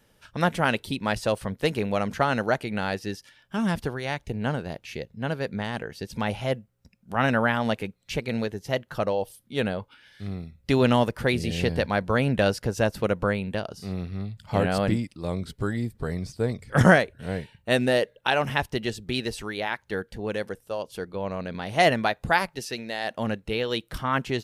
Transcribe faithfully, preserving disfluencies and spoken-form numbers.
I'm not trying to keep myself from thinking. What I'm trying to recognize is I don't have to react to none of that shit. None of it matters. It's my head running around like a chicken with its head cut off, you know, mm. doing all the crazy yeah. shit that my brain does because that's what a brain does. Mm-hmm. Hearts you know? beat, and, lungs breathe, brains think. Right. Right. And that I don't have to just be this reactor to whatever thoughts are going on in my head. And by practicing that on a daily conscious